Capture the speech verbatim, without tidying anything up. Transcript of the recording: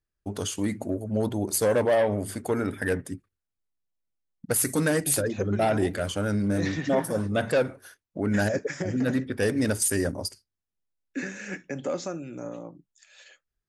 وتشويق وغموض وإثارة بقى، وفي كل الحاجات دي. بس يكون نهايته انت سعيدة بتحب بالله عليك، الهروب؟ عشان إن نقطة النكد والنهايات الحزينة دي بتتعبني نفسيا أصلا. انت اصلا